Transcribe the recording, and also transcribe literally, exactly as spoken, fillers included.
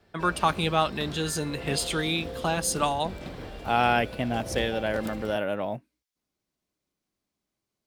Remember talking about ninjas in history class at all? I cannot say that I remember that at all.